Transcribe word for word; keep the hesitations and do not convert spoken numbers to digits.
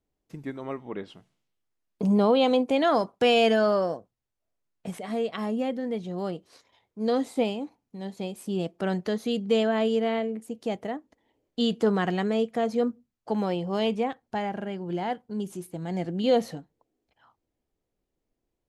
sintiendo mal por eso. No, obviamente no, pero es ahí, ahí es donde yo voy. No sé, no sé si de pronto sí deba ir al psiquiatra y tomar la medicación, como dijo ella, para regular mi sistema nervioso.